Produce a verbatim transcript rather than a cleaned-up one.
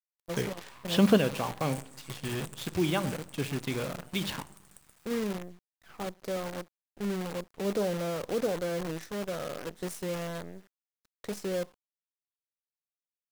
对，身份的转换其实是不一样的，就是这个立场。嗯，好的，嗯，我我懂了，我懂得你说的这些这些